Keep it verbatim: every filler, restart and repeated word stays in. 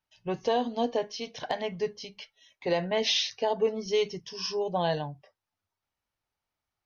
L'auteur note à titre anecdotique que la mèche carbonisée était toujours dans la lampe.